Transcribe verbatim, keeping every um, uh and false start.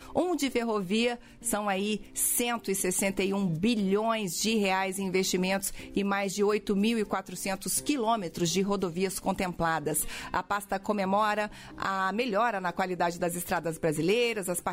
Um de ferrovia, são aí cento e sessenta e um bilhões de reais em investimentos e mais de oito mil e quatrocentos quilômetros de rodovias contempladas. A pasta comemora a melhora na qualidade das estradas brasileiras, as